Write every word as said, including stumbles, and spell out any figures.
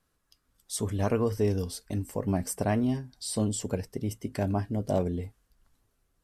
Sus largos dedos en forma extraña son su característica más notable.